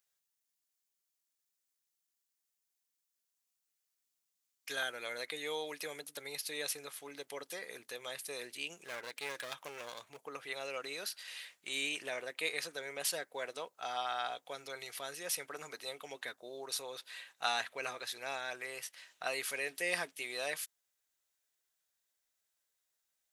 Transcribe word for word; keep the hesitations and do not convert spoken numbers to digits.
Claro, la verdad que yo últimamente también estoy haciendo full deporte, el tema este del gym, la verdad que acabas con los músculos bien adoloridos y la verdad que eso también me hace de acuerdo a cuando en la infancia siempre nos metían como que a cursos, a escuelas vacacionales, a diferentes actividades